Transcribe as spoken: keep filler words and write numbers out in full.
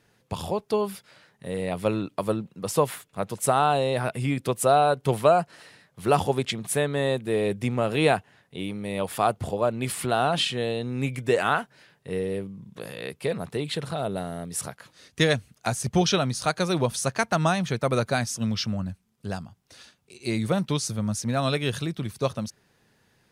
פחות טוב, אבל, אבל בסוף התוצאה היא תוצאה טובה. ולחוביץ' עם צמד, די מריה עם הופעת בחורה נפלאה שנגדעה. כן, הטייק שלך על המשחק. תראה, הסיפור של המשחק הזה הוא הפסקת המים שהייתה בדקה עשרים ושמונה. למה? יובנטוס ומסימיליאנו אלגרי החליטו לפתוח את המשחק.